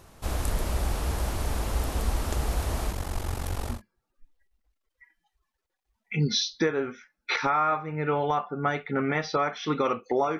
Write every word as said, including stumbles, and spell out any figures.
Instead of carving it all up and making a mess, I actually got a blow